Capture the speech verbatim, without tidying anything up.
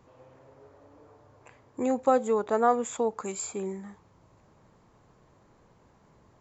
не упадет она высокая сильно